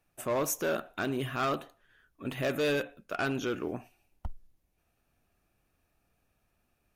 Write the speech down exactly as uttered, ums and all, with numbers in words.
Forster, Annie Hart und Heather D'Angelo.